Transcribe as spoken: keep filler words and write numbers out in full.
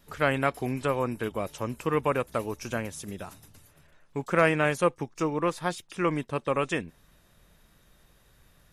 우크라이나 공작원들과 전투를 벌였다고 주장했습니다. 우크라이나에서 북쪽으로 사십 킬로미터 떨어진